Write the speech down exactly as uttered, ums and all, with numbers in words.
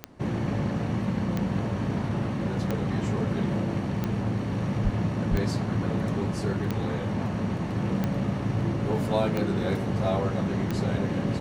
It's going to be a short video. I basically know we built circuit land. Go flying into the Eiffel Tower, nothing exciting.